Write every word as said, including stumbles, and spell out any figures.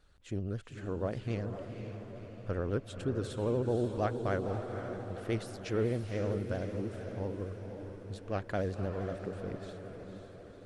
She lifted her right hand, put her lips to the soiled old black Bible, and faced the jury and Hale and Van Hoof. However, his black eyes never left her face.